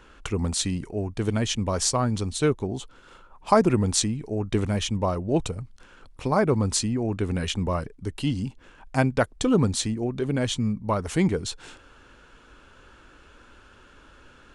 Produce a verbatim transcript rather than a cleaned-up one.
hydromancy or divination by signs and circles, hydromancy or divination by water, cleidomancy or divination by the key, and dactylomancy or divination by the fingers.